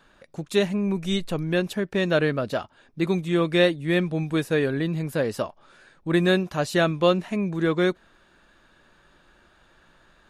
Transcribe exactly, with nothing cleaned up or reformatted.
국제 핵무기 전면 철폐의 날을 맞아 미국 뉴욕의 유엔 본부에서 열린 행사에서 우리는 다시 한번 핵무력을